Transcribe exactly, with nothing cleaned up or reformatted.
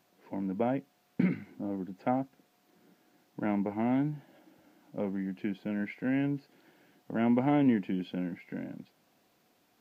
form the bite, over the top, around behind, over your two center strands, around behind your two center strands.